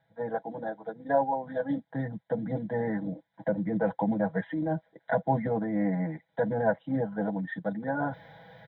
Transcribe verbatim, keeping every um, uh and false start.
de la comuna de Curanilahua, obviamente, también de también de las comunas vecinas, apoyo de también de la G I E R de la municipalidad,